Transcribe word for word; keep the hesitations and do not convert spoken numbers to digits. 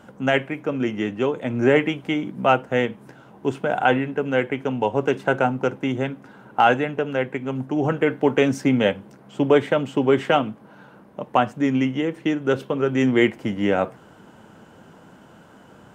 Nitricum लीजिए। जो anxiety की बात है उसमें आर्जेंटम नाइट्रिकम बहुत अच्छा काम करती है। आर्जेंटम नाइट्रिकम दो सौ पोटेंसी में सुबह शाम सुबह शाम पाँच दिन लीजिए, फिर दस पंद्रह दिन वेट कीजिए आप।